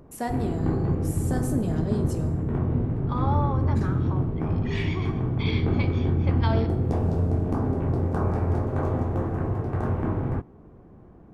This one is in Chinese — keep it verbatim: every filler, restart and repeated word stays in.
三年三四年了已经。哦，那蛮好的。老爷。